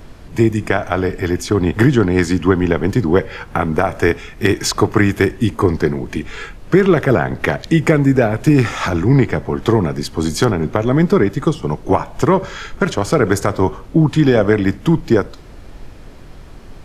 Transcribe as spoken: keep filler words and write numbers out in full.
dedica alle elezioni grigionesi duemilaventidue, andate e scoprite i contenuti. Per la Calanca i candidati all'unica poltrona a disposizione nel Parlamento retico sono quattro, perciò sarebbe stato utile averli tutti a